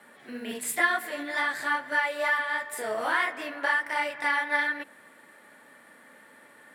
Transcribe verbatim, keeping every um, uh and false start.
מצטרפים לחוויה, צועדים בקייטנה.